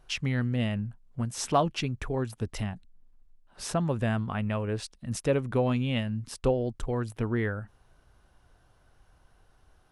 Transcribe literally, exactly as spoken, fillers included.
Kashmir men went slouching towards the tent. Some of them, I noticed, instead of going in, stole towards the rear.